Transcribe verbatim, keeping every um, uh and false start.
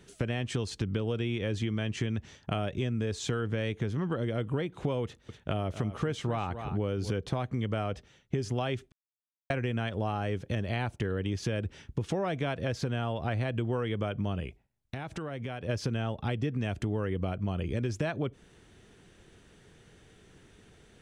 financial stability, as you mentioned, uh, in this survey. Because remember, a, a great quote uh, from uh, Chris, Chris Rock, Rock was uh, talking about his life Saturday Night Live and after, and he said, before I got S N L, I had to worry about money. After I got S N L, I didn't have to worry about money. And is that what